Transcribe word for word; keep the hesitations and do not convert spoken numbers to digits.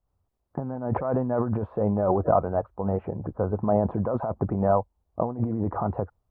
And then I try to never just say no without an explanation, because if my answer does have to be no, I want to give you the context